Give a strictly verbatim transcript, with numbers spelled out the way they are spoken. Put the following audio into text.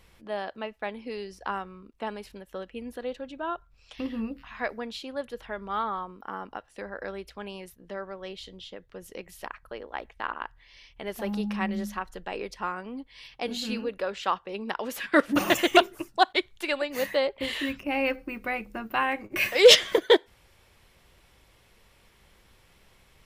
The my friend whose um family's from the Philippines that I told you about, Mm-hmm. her when she lived with her mom um, up through her early twenties, their relationship was exactly like that. And it's like you kind of just Um, have to bite your tongue. And she mm-hmm. would go shopping. That was her way of like dealing with it. It's okay if we break the bank.